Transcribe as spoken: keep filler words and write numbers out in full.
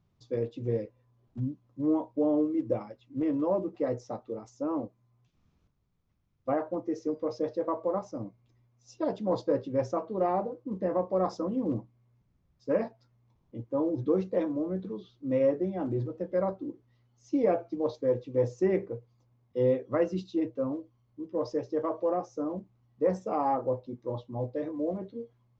atmosfera tiver uma, uma umidade menor do que a de saturação, vai acontecer um processo de evaporação. Se a atmosfera estiver saturada, não tem evaporação nenhuma, certo? Então, os dois termômetros medem a mesma temperatura. Se a atmosfera estiver seca, é, vai existir, então, um processo de evaporação dessa água aqui próximo ao termômetro,